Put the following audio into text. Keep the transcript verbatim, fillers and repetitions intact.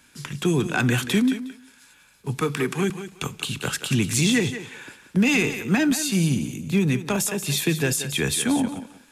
plutôt amertume au peuple hébreu parce qu'il exigeait. Mais même si Dieu n'est pas satisfait de la situation,